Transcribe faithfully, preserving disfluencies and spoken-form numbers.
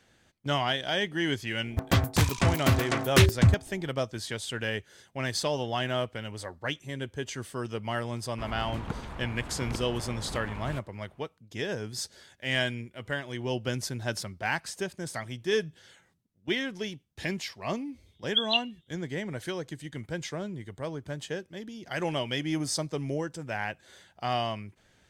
No, I, I agree with you, and, and to the point on David Duck, because I kept thinking about this yesterday when I saw the lineup, and it was a right-handed pitcher for the Marlins on the mound, and Nick Senzel was in the starting lineup. I'm like, what gives? And apparently Will Benson had some back stiffness. Now, he did weirdly pinch run later on in the game, and I feel like if you can pinch run, you could probably pinch hit, maybe? I don't know. Maybe it was something more to that. Um